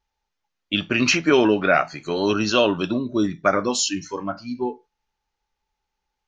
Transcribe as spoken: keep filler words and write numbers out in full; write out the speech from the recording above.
Il principio olografico risolve dunque il paradosso informativo